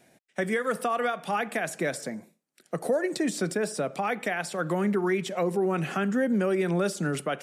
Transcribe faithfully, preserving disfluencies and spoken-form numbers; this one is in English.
Have you ever thought about podcast guesting? According to Statista, podcasts are going to reach over one hundred million listeners by